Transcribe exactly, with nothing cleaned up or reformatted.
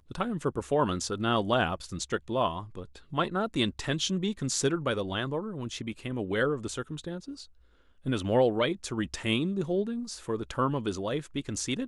The time for performance had now lapsed in strict law, but might not the intention be considered by the landlord when she became aware of the circumstances, and his moral right to retain the holdings for the term of his life be conceded?